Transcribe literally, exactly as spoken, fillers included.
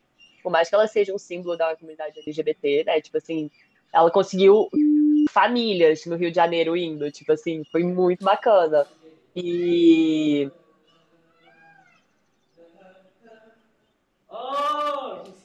Por mais que ela seja um símbolo da comunidade L G B T, né? Tipo assim, ela conseguiu famílias no Rio de Janeiro indo, tipo assim, foi muito bacana. E...